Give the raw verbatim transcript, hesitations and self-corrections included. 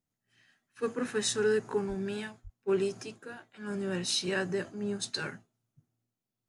Fue profesor de Economía Política en la Universidad de Münster.